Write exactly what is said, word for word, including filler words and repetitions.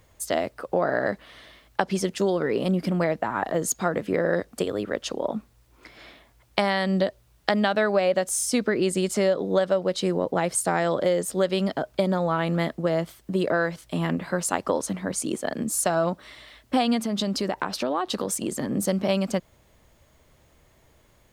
stick or a piece of jewelry, and you can wear that as part of your daily ritual. And another way that's super easy to live a witchy lifestyle is living in alignment with the earth and her cycles and her seasons. So paying attention to the astrological seasons and paying attention